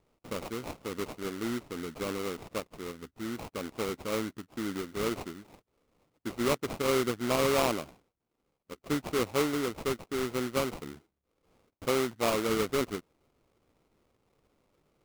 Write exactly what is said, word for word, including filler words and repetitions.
process, so this relief and the general structure of the piece confer its own peculiar graces, is the episode of Mariana, a creature wholly of Shakespeare's invention, told by way of interest